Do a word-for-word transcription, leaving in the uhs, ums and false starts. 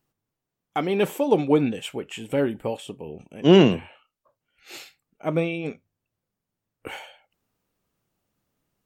I mean, if Fulham win this, which is very possible, it, mm. I mean,